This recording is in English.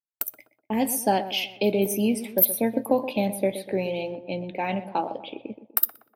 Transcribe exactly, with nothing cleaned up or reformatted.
As such, it is used for cervical cancer screening in gynecology.